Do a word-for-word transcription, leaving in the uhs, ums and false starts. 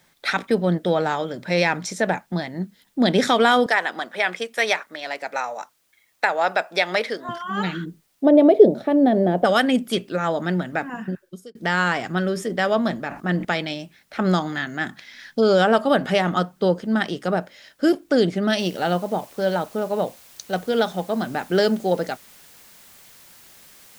ทับอยู่บนตัวเรา หรือพยายามที่จะแบบเหมือน เหมือนที่เขาเล่ากันอะ เหมือนพยายามที่จะอยากมีอะไรกับเราอะ แต่ว่าแบบยังไม่ถึง อ๋ขั้นนั้น อ มันยังไม่ถึงขั้นนั้นนะ แต่ว่าในจิตเราอะมันเหมือนแบคบ ่มันะ รู้สึกได้อะ มันรู้สึกได้ว่าเหมือนแบบมันไปในทำนองนั้นน่ะ เออ แล้วเราก็เหมือนพยายามเอาตัวขึ้นมาอีก ก็แบบฮึบตื่นขึ้นมาอีก แล้วเราก็บอกเพื่อนเรา เพื่อนเราก็บอก แล้วเพื่อนเราเขาก็เหมือนแบบเริ่มกลัวไปกับ